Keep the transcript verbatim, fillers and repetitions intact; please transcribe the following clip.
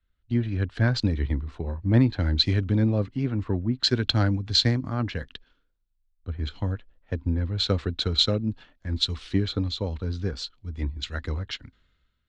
Beauty had fascinated him before. Many times he had been in love even for weeks at a time with the same object. But his heart had never suffered so sudden and so fierce an assault as this within his recollection.